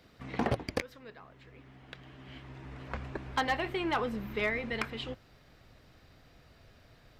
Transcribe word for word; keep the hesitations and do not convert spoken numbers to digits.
It was from the Dollar Tree. Another thing that was very beneficial